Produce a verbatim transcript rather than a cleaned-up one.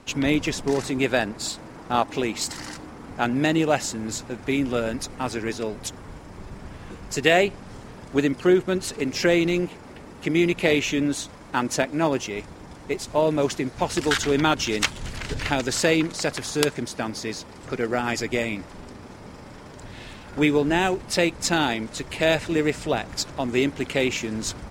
Major sporting events are policed, and many lessons have been learnt as a result. Today, with improvements in training, communications and technology, it's almost impossible to imagine how the same set of circumstances could arise again. We will now take time to carefully reflect on the implications